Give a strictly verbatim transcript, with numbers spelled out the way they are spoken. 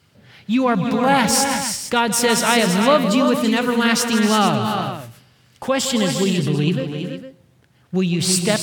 You are blessed. God says, I have loved you with an everlasting love. Question is, will you believe it? Will you step